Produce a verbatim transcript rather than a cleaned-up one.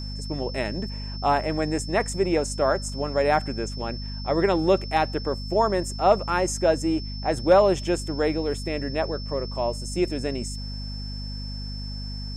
this one will end. Uh, and when this next video starts, the one right after this one, uh, we're going to look at the performance of iSCSI as well as just the regular standard network protocols to see if there's any